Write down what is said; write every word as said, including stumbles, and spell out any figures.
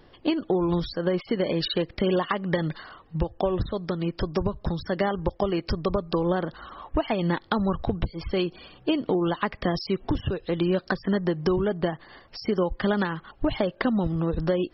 in uu lunsaday sida ay sheegtay lacag dhan boqol soddon iyo toddoba kun sagaal boqol iyo toddoba dollar waxayna amar ku bixisay in uu lacagtaasi ku soo celiyo qasnada dawladda sidoo kalena waxay ka mamnuucday